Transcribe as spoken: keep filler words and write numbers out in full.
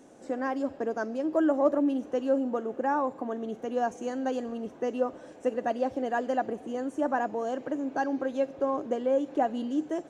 funcionarios, pero también con los otros ministerios involucrados, como el Ministerio de Hacienda y el Ministerio Secretaría General de la Presidencia, para poder presentar un proyecto de ley que habilite